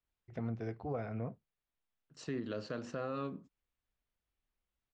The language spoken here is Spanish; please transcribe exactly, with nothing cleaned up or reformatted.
directamente de Cuba, ¿no? Sí, la salsa